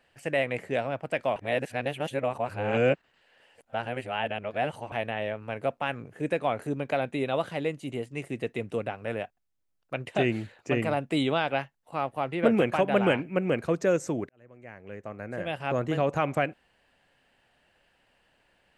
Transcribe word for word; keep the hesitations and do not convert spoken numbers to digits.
แสดงในเครือเข้ามาเพราะแต่ก่อนไงการได้ช่วยรอเขาว่าเออแล้วใครไม่ช่วยดันออกแล้วขอภายในมันก็ปั้นคือแต่ก่อนคือมันการันตีนะว่าใครเล่น จี ที เอส นี่คือจะเตรียมตัวดังได้เลยอะมันก็จริงจริงมันการันตีมากนะความความที่แบมันบเหมือนเขามันเหมือนมันเหมือนเขาเจอสูตรอะไรบางอย่างเลยตอนนั้นน่ะตอนที่เขาทำฟัน